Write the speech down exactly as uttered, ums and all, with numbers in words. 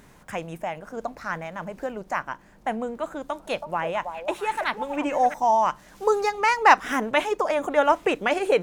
ใครมีแฟนก็คือต้องพาแนะนำให้เพื่อนรู้จักอะแต่มึงก็คือต้องเก็บไว้อะไอ้เหี้ยขนาดมึงวิดีโอคอลอะมึงยังแม่งแบบหันไปให้ตัวเองคนเดียวแล้วปิดไม่ให้เห็น